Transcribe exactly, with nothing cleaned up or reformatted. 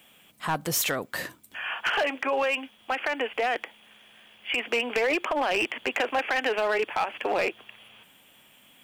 had the stroke. I'm going, my friend is dead. She's being very polite because my friend has already passed away.